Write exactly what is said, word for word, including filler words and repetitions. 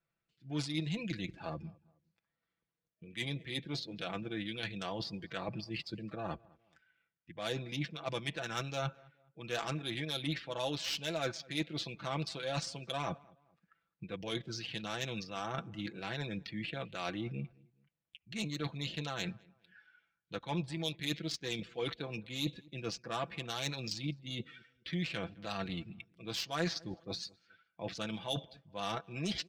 wo sie ihn hingelegt haben. Nun gingen Petrus und der andere Jünger hinaus und begaben sich zu dem Grab. Die beiden liefen aber miteinander, und der andere Jünger lief voraus, schneller als Petrus, und kam zuerst zum Grab. Und er beugte sich hinein und sah die leinenen Tücher daliegen, ging jedoch nicht hinein. Da kommt Simon Petrus, der ihm folgte, und geht in das Grab hinein und sieht die Tücher daliegen. Und das Schweißtuch, das auf seinem Haupt war, nicht